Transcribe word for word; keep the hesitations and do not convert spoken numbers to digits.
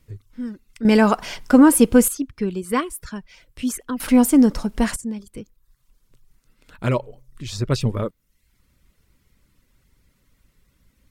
Mais alors, comment c'est possible que les astres puissent influencer notre personnalité ? Alors, je ne sais pas si on va